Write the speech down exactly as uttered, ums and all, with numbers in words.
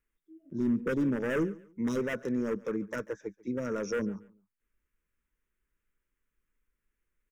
L'imperi mogol mai va tenir autoritat efectiva a la zona.